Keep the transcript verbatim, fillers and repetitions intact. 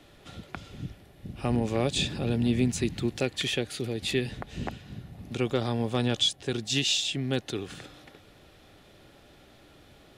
hamować, ale mniej więcej tu, tak czy siak, słuchajcie, droga hamowania czterdzieści metrów.